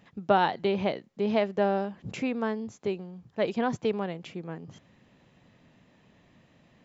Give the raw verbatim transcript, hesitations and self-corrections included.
but they had they have the three months thing like you cannot stay more than three months